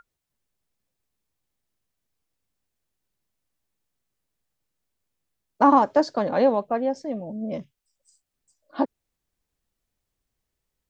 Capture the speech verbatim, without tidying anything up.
ああ、確かに、あれはわかりやすいもんね。は、